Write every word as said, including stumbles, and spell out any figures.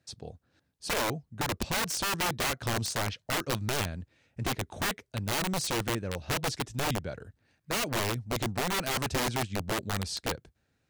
So go to podsurvey.com slash artofman and take a quick anonymous survey that will help us get to know you better. That way, we can bring on advertisers you won't want to skip.